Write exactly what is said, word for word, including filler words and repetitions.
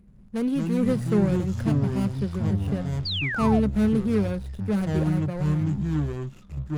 Then he drew his sword and cut the hawsers of the ship, calling upon the heroes to drive the Argo on.